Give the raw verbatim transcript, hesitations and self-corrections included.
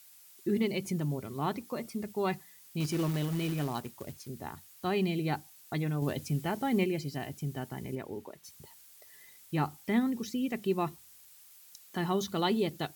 yhden etsintämuodon laatikkoetsintäkoe, niin silloin meillä on neljä laatikkoetsintää, tai neljä ajoneuvoetsintää, tai neljä sisäetsintää, tai neljä ulkoetsintää. Ja tämä on niin kuin siitä kiva tai hauska laji, että